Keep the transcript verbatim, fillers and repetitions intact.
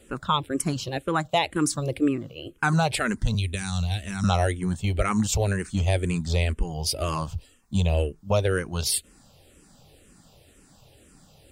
of confrontation. I feel like that comes from the community. I'm not trying to pin you down, and I'm not arguing with you, but I'm just wondering if you have any examples of, you know, whether it was